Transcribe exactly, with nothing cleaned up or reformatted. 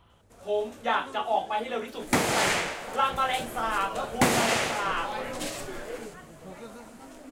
ผมอยากจะออกไปให้เร็วที่สุดรังแมลงสาบและคุณแมลงสาบ